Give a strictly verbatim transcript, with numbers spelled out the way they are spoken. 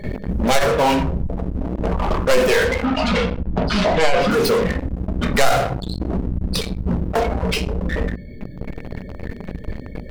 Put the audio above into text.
Microphone right there. Yeah, it's okay. Got it.